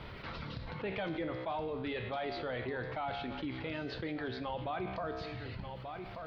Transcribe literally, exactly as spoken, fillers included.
I think I'm going to follow the advice right here. Caution, keep hands, fingers, and all body parts.